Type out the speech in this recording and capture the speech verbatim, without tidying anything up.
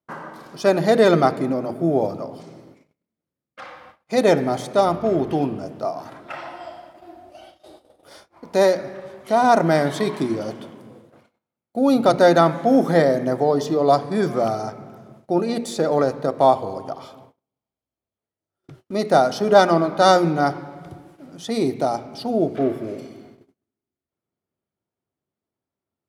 sen hedelmäkin on huono. Hedelmästään puu tunnetaan. Te käärmeen sikiöt, kuinka teidän puheenne voisi olla hyvää, kun itse olette pahoja? Mitä sydän on täynnä, siitä suu puhuu.